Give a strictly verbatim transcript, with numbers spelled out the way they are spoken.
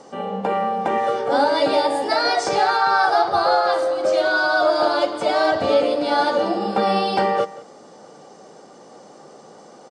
А я сначала поскучала, теперь не думаю.